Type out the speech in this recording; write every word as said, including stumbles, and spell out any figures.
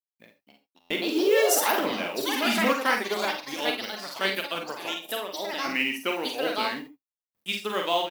Maybe he is? I don't know. He's more trying to go back to the old ways. He's trying to unrevolve. He's still revolting. I mean, he's still revolting. He's the revolving.